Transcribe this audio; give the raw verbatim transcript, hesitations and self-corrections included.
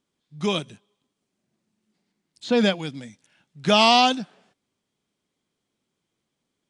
good. Say that with me. God